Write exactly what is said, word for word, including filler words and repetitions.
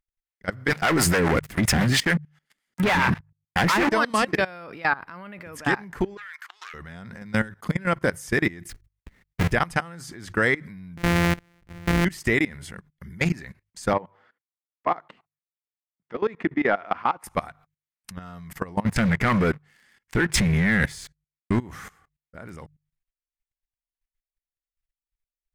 I've been. I was there what three times this year. Yeah, actually, I, I don't mind to go. It. Yeah, I want to go it's back. It's getting cooler and cooler, man, and they're cleaning up that city. It's downtown is, is great, and new stadiums are amazing. So, fuck, Philly could be a, a hot spot um, for a long time to come. But thirteen years, oof, that is a